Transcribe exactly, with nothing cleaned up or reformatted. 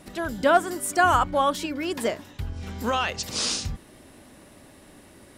doesn't stop while she reads it. Right.